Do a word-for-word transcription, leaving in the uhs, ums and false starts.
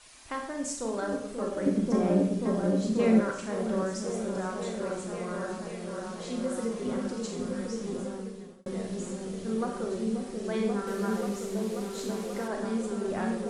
Catherine stole out before break of day. She dared not try the doors as the dog should raise an alarm. She visited the empty chambers, and luckily, laying on her mother's, she got easily out of the